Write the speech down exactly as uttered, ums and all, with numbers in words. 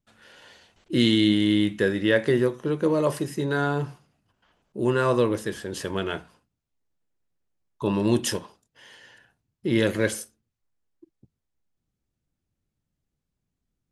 Y te diría que yo creo que voy a la oficina una o dos veces en semana, como mucho. Y el resto,